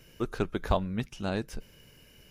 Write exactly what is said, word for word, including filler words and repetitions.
Volker bekam Mitleid.